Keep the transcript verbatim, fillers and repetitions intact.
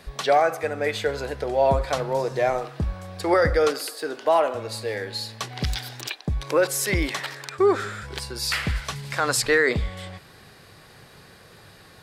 John's gonna make sure it doesn't hit the wall and kind of roll it down to where it goes to the bottom of the stairs. Let's see. Whew, this is kind of scary.